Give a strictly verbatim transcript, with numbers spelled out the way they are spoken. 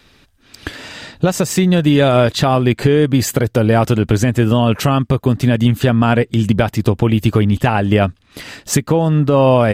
L'assassinio di uh, Charlie Kirby, stretto alleato del presidente Donald Trump, continua ad infiammare il dibattito politico in Italia. Secondo